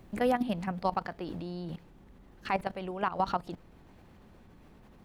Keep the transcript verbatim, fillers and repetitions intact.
ก็ยังเห็นทำตัวปกติดีใครจะไปรู้ล่ะว่าเขาคิด